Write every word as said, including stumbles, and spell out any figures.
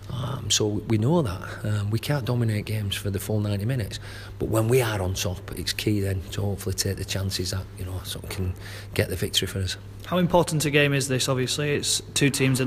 Um, so we know that. Um, we can't dominate games for the full ninety minutes. But when we are on top, it's key then to hopefully take the chances that, you know, sort of can get the victory for us. How important a game is this? Obviously, it's two teams in